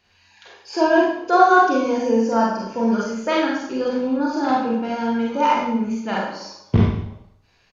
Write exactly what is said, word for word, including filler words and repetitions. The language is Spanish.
Sobre todo tiene acceso a fondos externos y los mismos son apropiadamente administrados.